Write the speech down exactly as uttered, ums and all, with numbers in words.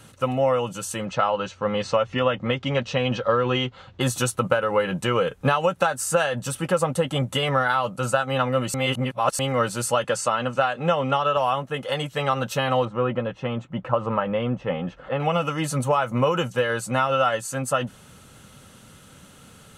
the more it'll just seem childish for me. So I feel like making a change early is just the better way to do it. Now with that said, just because I'm taking gamer out, does that mean I'm gonna be making it boxing, or is this like a sign of that? No, not at all. I don't think anything on the channel is really gonna change because of my name change. And one of the reasons why I've motive there is now that I, since I